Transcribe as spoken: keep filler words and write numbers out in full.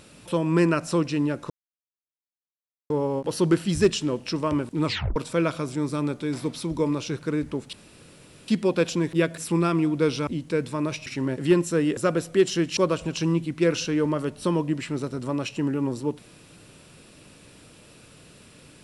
co my na co dzień jako osoby fizyczne odczuwamy w naszych portfelach, a związane to jest z obsługą naszych kredytów hipotecznych, jak tsunami uderza i te dwanaście musimy więcej zabezpieczyć, składać na czynniki pierwsze i omawiać, co moglibyśmy za te dwanaście milionów złotych